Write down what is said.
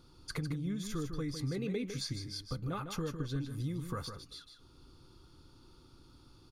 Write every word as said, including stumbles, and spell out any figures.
can be used to replace many matrices, but not to represent view frustums.